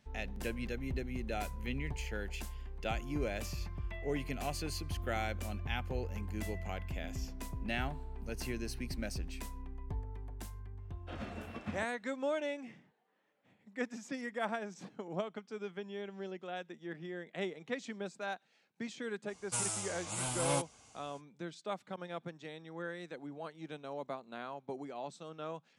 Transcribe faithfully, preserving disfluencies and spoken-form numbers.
at w w w dot vineyard church dot u s, or you can also subscribe on Apple and Google Podcasts. Now, let's hear this week's message. Yeah, good morning. Good to see you guys. Welcome to the Vineyard. I'm really glad that you're here. Hey, in case you missed that, be sure to take this with you as you go. Um, there's stuff coming up in January that we want you to know about now, but we also know